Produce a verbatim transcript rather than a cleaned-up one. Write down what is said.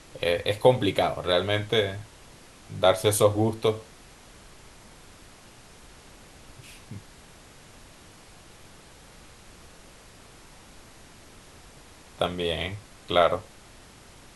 Eh, es complicado realmente darse esos gustos. También, claro.